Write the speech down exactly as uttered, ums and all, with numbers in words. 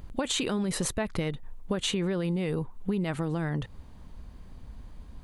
What she only suspected, what she really knew, we never learned.